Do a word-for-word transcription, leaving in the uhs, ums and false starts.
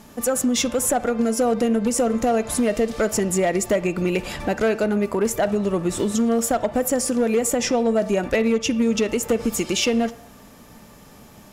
წელს მშპ-ს საპროგნოზო ოდენობის ორი კoma ექვსი პროცენტზე არის დაგეგმილი. Მაკროეკონომიკური სტაბილურობის უზრუნველსაყოფად სასურველია საშუალოვადიან პერიოდში ბიუჯეტის დეფიციტის შენარჩუნება.